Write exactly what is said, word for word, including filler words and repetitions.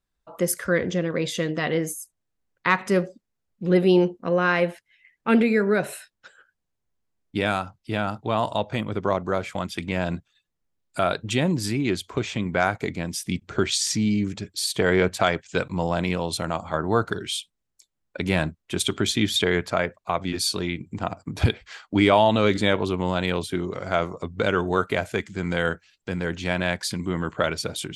this current generation that is active, living, alive under your roof? Yeah, yeah. Well, I'll paint with a broad brush once again. Uh, Gen Z is pushing back against the perceived stereotype that millennials are not hard workers. Again, just a perceived stereotype. Obviously, not. We all know examples of millennials who have a better work ethic than their than their Gen X and Boomer predecessors.